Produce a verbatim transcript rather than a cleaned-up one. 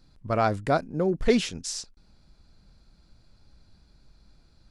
but I've got no patience.